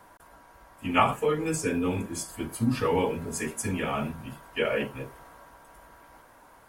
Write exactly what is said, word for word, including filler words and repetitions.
Die nachfolgende Sendung ist für Zuschauer unter sechzehn Jahren nicht geeignet.